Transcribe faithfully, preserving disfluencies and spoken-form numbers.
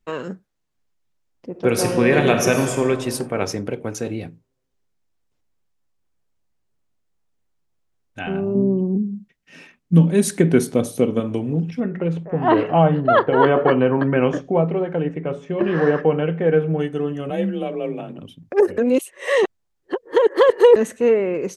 Ah, te Pero si toca uno pudieras lanzar un entonces. solo hechizo para siempre, ¿cuál sería? Ah, Mm. no, es que te estás tardando mucho en responder. Ay, no, te voy a poner un menos cuatro de calificación y voy a poner que eres muy gruñona y bla, bla, bla. No sé. Ni- Es que